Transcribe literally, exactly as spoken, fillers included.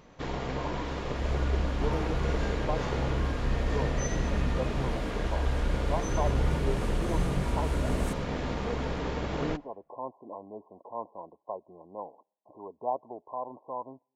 Dreams are the constant our nation counts on to fight the unknown. Through adaptable problem solving,